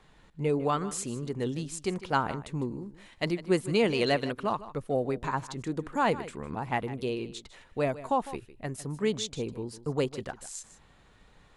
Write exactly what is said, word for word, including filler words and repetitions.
No one seemed in the least inclined to move, and it was nearly eleven o'clock before we passed into the private room I had engaged, where coffee and some bridge tables awaited us.